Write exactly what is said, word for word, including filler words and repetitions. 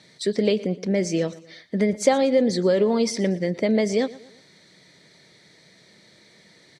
s tutlayt n tmaziɣt. D netta i d amezwaru i yeslemden tamaziɣt.